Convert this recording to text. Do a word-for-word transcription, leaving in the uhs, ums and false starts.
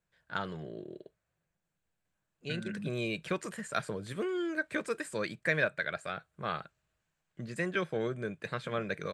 あのー現役の時うん。に共通テスト、あ、そう、自分が共通テストいっかいめだったからさ、まあ、事前情報うんぬんって話もあるんだけど、